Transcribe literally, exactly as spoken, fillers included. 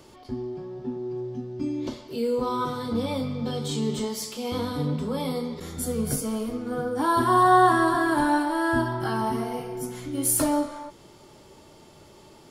You want in, but you just can't win. So you say in the lies, you're so